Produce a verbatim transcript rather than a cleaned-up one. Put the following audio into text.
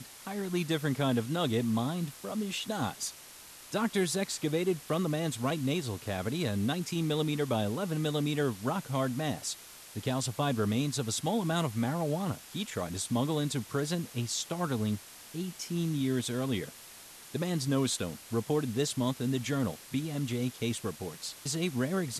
entirely different kind of nugget mined from his schnoz. Doctors excavated from the man's right nasal cavity a nineteen millimeter by eleven millimeter rock-hard mass, the calcified remains of a small amount of marijuana he tried to smuggle into prison a startling eighteen years earlier. The man's nose stone, reported this month in the journal B M J Case Reports, is a rare example